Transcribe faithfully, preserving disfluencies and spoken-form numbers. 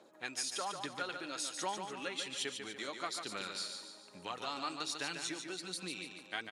and start developing a strong relationship with your customers. Vardhan understands your business need and